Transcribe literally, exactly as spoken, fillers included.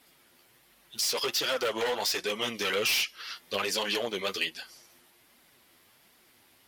Il se retira d'abord dans ses domaines d'Eloche, dans les environs de Madrid.